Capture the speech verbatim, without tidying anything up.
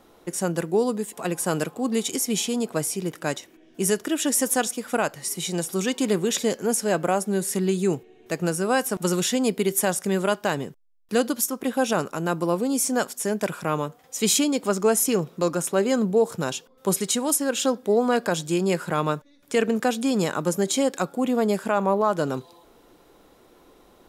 Александр Голубев, Александр Кудлич и священник Василий Ткач. Из открывшихся царских врат священнослужители вышли на своеобразную солью. Так называется возвышение перед царскими вратами. Для удобства прихожан она была вынесена в центр храма. Священник возгласил «Благословен Бог наш», после чего совершил полное кождение храма. Термин «кождение» обозначает окуривание храма ладаном.